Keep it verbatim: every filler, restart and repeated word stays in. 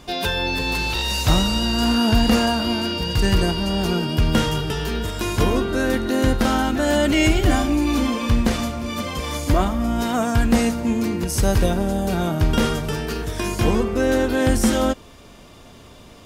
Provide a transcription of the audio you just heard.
Sada